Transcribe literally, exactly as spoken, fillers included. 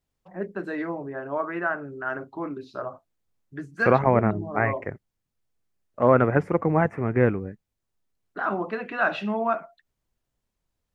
حته زيهم يعني، هو بعيد عن عن الكل الصراحه، بالذات في بصراحة كره وانا معاك المهارات. يعني. اه انا بحس رقم واحد في مجاله يعني. لا هو كده كده عشان هو